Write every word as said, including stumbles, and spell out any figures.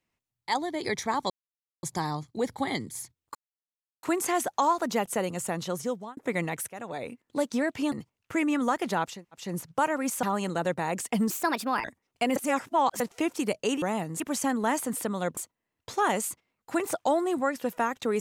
Elevate your travel style with Quince. Quince has all the jet-setting essentials you'll want for your next getaway, like European premium luggage option, options, buttery Italian leather bags, and so much more. And it's at fifty to eighty brands, fifty percent less than similar. Plus, Quince only works with factories